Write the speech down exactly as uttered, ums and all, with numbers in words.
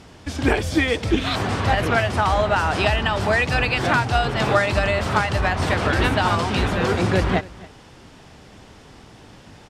That's it. That's what it's all about. You gotta know where to go to get tacos and where to go to find the best strippers. So, and good pay.